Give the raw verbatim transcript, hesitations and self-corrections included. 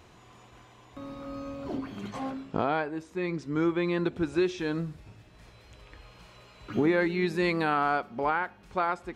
Alright, this thing's moving into position. We are using uh, black plastic